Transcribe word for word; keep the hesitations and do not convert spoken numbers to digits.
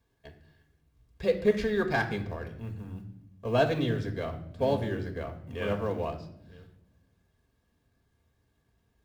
P- picture your packing party. Mm-hmm. eleven years ago, twelve years ago, yeah. whatever it was.